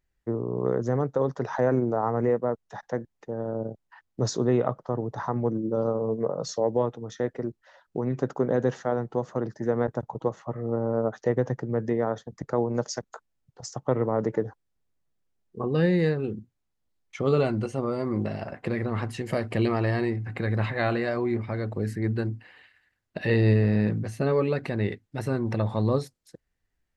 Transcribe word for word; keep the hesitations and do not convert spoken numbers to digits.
وزي ما انت قلت الحياة العملية بقى بتحتاج آه، مسؤولية أكتر وتحمل آه، صعوبات ومشاكل، وإن أنت تكون قادر فعلا توفر التزاماتك وتوفر آه، احتياجاتك المادية علشان تكون نفسك تستقر بعد كده. والله شغل الهندسة بقى ده كده كده محدش ينفع يتكلم عليه، يعني ده كده كده حاجة عالية قوي وحاجة كويسة جدا. إيه بس أنا بقول لك يعني مثلا أنت لو خلصت